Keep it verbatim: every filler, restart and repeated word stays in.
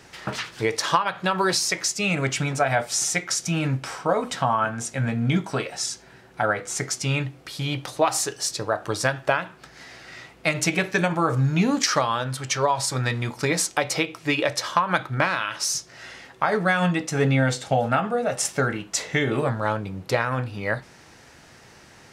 The atomic number is sixteen, which means I have sixteen protons in the nucleus. I write sixteen p pluses to represent that. And to get the number of neutrons, which are also in the nucleus, I take the atomic mass, I round it to the nearest whole number, that's thirty-two, I'm rounding down here.